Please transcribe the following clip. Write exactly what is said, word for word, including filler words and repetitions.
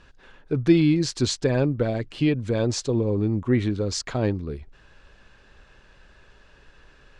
At these, to stand back, he advanced alone and greeted us kindly.